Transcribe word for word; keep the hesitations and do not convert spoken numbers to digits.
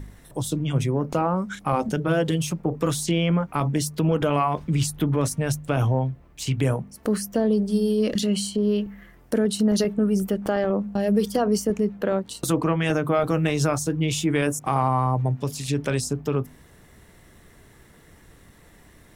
osobního života a tebe, Denčo, poprosím, abys tomu dala výstup vlastně z tvého příběhu. Spousta lidí řeší, proč neřeknu víc detailů. A já bych chtěla vysvětlit, proč. Soukromí je taková jako nejzásadnější věc a mám pocit, že tady se to